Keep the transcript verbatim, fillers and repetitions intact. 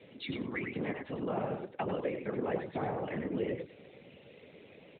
to reconnect to love, elevate their lifestyle, and live